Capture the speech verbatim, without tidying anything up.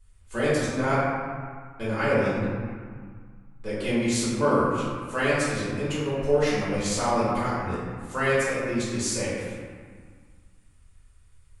France is not an island that can be submerged. France is an integral portion of a solid continent. France, at least, is safe.